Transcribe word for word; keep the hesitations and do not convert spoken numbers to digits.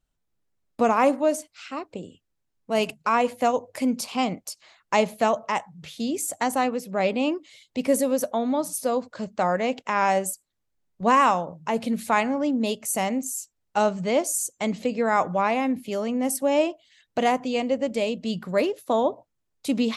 but I was happy. Like I felt content. I felt at peace as I was writing, because it was almost so cathartic as, wow, I can finally make sense of this and figure out why I'm feeling this way. But at the end of the day, be grateful to be